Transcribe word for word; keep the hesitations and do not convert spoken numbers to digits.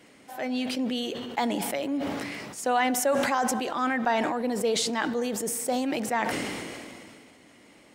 And you can be anything. So I am so proud to be honored by an organization that believes the same exact